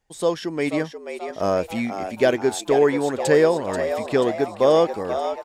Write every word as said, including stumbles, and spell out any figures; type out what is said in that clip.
social media. Uh, if you if you got a good story you want to tell, or if you killed a good buck, or